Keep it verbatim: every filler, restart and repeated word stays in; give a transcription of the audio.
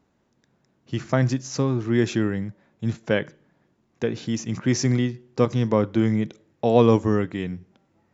he finds it so reassuring in fact that he is increasingly talking about doing it all over again